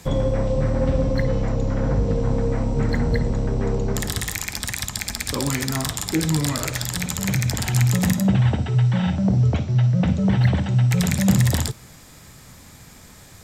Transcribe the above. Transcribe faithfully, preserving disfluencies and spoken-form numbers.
Oh wait, no, there's more.